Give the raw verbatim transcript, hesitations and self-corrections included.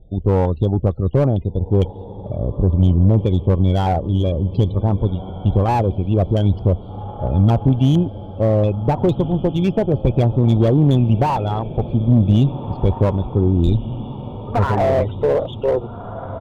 Chi ha avuto a Crotone, anche perché eh, presumibilmente ritornerà il, il centrocampo di, titolare, che viva Pjanic e Matuidi. Eh, da questo punto di vista ti aspetti anche un Higuaín e un Dybala un po' più vivi rispetto a mercoledì? Ma eh, spero, spero